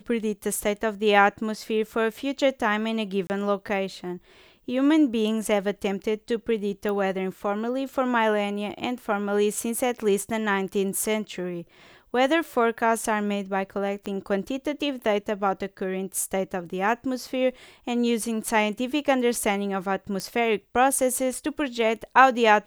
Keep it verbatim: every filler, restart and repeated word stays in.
predict the state of the atmosphere for a future time in a given location. Human beings have attempted to predict the weather informally for millennia and formally since at least the nineteenth century. Weather forecasts are made by collecting quantitative data about the current state of the atmosphere and using scientific understanding of atmospheric processes to project how the atmosphere